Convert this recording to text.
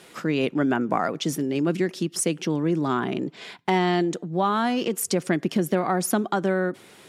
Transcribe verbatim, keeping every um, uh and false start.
create Remembar, which is the name of your keepsake jewelry line, and why it's different, because there are some other